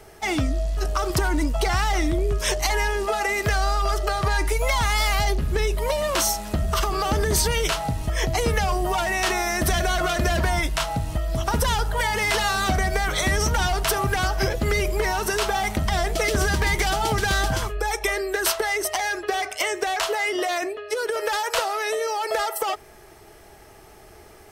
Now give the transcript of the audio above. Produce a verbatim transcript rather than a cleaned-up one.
I'm turning game, and everybody knows my fucking name. Make music, I'm on the street, and you know what it is, and I run the beat. I talk really loud, and there is no tuna. Meek Mills is back, and he's a big owner. Back in the space, and back in that playland. You do not know it, you are not from